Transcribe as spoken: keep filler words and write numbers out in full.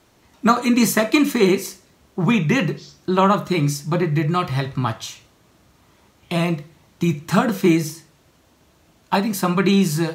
Now in the second phase, we did a lot of things, but it did not help much. And the third phase, I think somebody's uh,